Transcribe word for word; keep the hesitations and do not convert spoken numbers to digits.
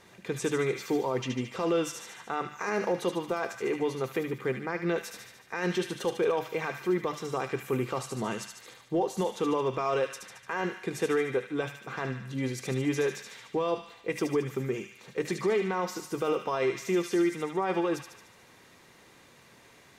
considering its full R G B colors, um, and on top of that it wasn't a fingerprint magnet, and just to top it off, it had three buttons that I could fully customize. What's not to love about it, and considering that left-hand users can use it, well, it's a win for me. It's a great mouse that's developed by SteelSeries, and the rival is